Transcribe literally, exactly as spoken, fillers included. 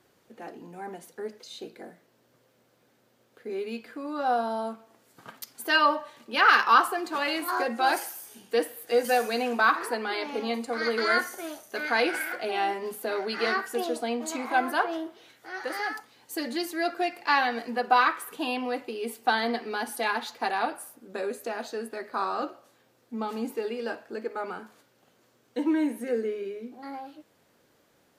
with that enormous earth shaker. Pretty cool. So yeah, awesome toys, good books. This is a winning box in my opinion, totally worth the price. And so we give Sister Lane two thumbs up. This one. So just real quick, um, the box came with these fun mustache cutouts, bow stashes they're called. Mommy Silly, look, look at Mama. And my Silly.